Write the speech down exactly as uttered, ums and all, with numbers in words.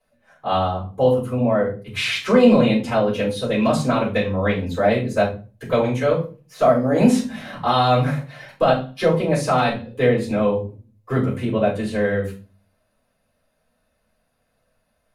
uh, both of whom are extremely intelligent, so they must not have been Marines, right? Is that the going joke? Sorry, Marines. Um, but joking aside, there is no group of people that deserve